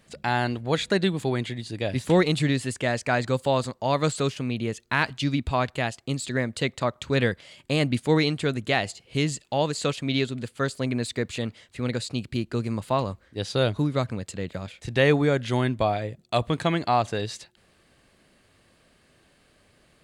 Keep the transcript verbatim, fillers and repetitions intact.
And what should they do before we introduce the guest? Before we introduce this guest, guys, go follow us on all of our social medias at Juvie Podcast, Instagram, TikTok, Twitter. And before we intro the guest, his all of his social medias will be the first link in the description. If you want to go sneak peek, go give him a follow. Yes, sir. Who are we rocking with today, Josh? Today we are joined by up-and-coming artist